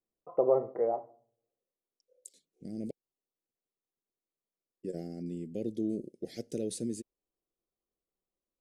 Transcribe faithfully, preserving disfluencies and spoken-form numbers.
طبنك يعني. انا ب- يعني برضو، وحتى لو سامي